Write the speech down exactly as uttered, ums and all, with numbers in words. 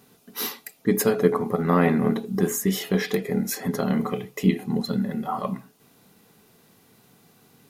Die Zeit der Kumpaneien und des sich Versteckens hinter einem Kollektiv muss ein Ende haben.